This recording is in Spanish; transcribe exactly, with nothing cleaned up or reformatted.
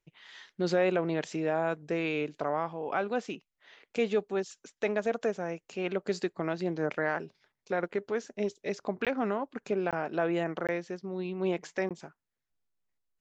no sé, de la universidad, del trabajo, algo así, que yo pues tenga certeza de que lo que estoy conociendo es real. Claro que pues es, es complejo, ¿no? Porque la, la vida en redes es muy, muy extensa.